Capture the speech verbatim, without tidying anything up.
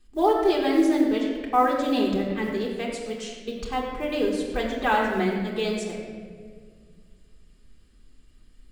Both the events in which it originated and the effects which it had produced prejudiced men against it.